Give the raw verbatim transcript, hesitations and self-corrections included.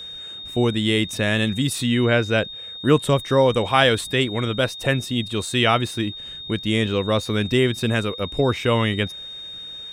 for the A ten. And V C U has that real tough draw with Ohio State, one of the best ten seeds you'll see, obviously, with D'Angelo Russell. And Davidson has a, a poor showing against